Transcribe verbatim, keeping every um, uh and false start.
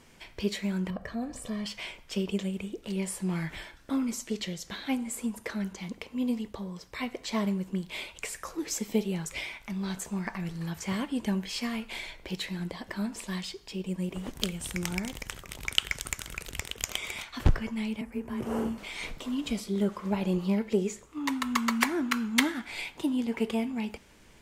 Patreon.com slash JDLadyASMR. Bonus features, behind the scenes content, community polls, private chatting with me, exclusive videos, and lots more. I would love to have you. Don't be shy. Patreon.com slash JDLadyASMR. Have a good night, everybody. Can you just look right in here, please? Can you look again right there?